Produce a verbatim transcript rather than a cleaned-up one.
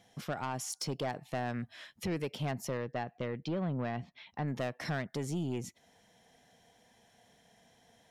for us to get them through the cancer that they're dealing with and the current disease.